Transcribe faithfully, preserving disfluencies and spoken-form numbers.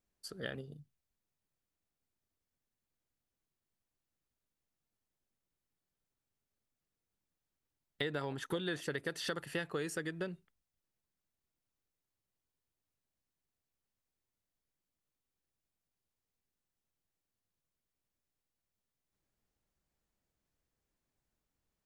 يعني ايه ده، هو مش كل الشركات الشبكة فيها كويسة جدا؟